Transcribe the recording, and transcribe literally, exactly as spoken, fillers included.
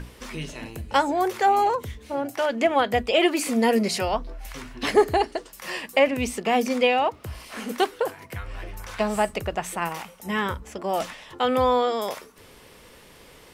あ、本当本当。でもだってエルビスになるんでしょエルビス外人だよ頑張ってくださいなあ。すごいあの